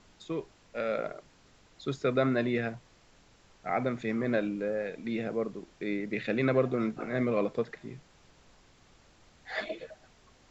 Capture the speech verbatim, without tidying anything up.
سوء آه، سوء استخدامنا ليها، عدم فهمنا ل- ليها برضو بي- بيخلينا برضو نعمل غلطات كتير.